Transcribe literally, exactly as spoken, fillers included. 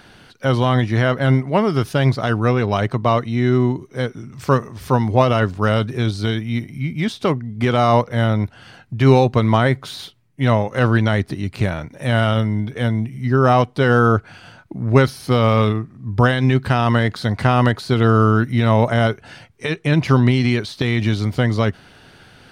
as long as you have. And one of the things I really like about you, uh, for, from what I've read, is that you, you still get out and do open mics, you know, every night that you can. And, and you're out there with uh, brand new comics and comics that are, you know, at intermediate stages and things like